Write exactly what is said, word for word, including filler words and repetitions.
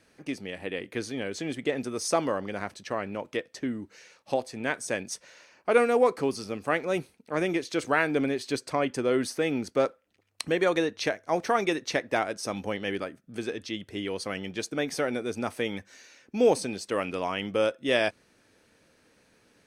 gives me a headache because, you know, as soon as we get into the summer, I'm going to have to try and not get too hot in that sense. I don't know what causes them, frankly. I think it's just random and it's just tied to those things, but maybe I'll get it checked. I'll try and get it checked out at some point, maybe like visit a G P or something, and just to make certain that there's nothing more sinister underlying, but yeah.